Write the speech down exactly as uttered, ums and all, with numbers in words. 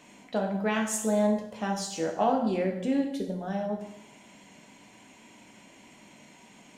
on grassland pasture all year due to the mild